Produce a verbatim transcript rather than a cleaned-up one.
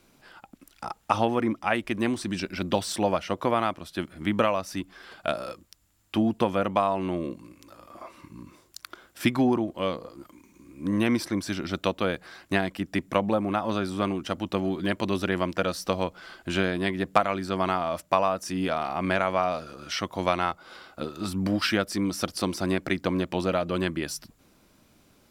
A, a hovorím, aj keď nemusí byť, že, že doslova šokovaná, proste vybrala si e, túto verbálnu e, figúru. E, nemyslím si, že, že toto je nejaký typ problému. Naozaj Zuzanu Čaputovú nepodozrievam teraz z toho, že je niekde paralizovaná v paláci a, a meravá, šokovaná, e, s búšiacim srdcom sa neprítomne pozerá do nebies.